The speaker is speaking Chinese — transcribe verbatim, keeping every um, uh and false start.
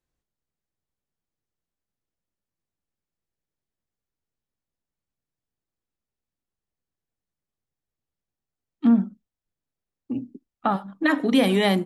嗯嗯啊，那古典乐